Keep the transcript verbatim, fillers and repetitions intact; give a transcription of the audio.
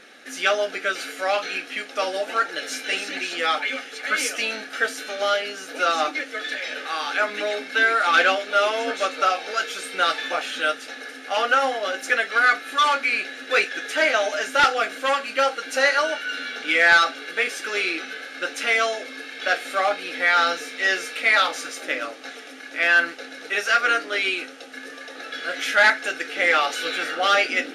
It's yellow because Froggy puked all over it and it stained the uh, pristine, crystallized uh, uh, emerald there. I don't know, but uh, let's just not question it. Oh no, it's gonna grab Froggy! Wait, the tail? Is that why Froggy got the tail? Yeah, basically, the tail that Froggy has is Chaos's tail. And it is evidently attracted to Chaos, which is why it